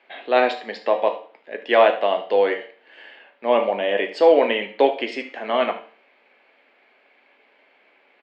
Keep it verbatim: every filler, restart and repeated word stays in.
lähestymistapa, että jaetaan toi noin monen eri zoniin. Toki sittenhän aina